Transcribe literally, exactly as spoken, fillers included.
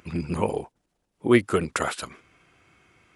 No, we couldn't trust him.